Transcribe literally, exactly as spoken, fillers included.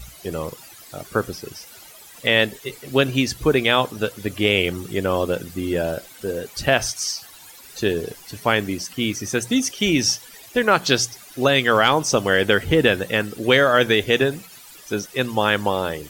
you know, uh, purposes. And it, when he's putting out the, the game, you know, the the uh, the tests to to find these keys, he says these keys, they're not just laying around somewhere; they're hidden. And where are they hidden? He says, in my mind.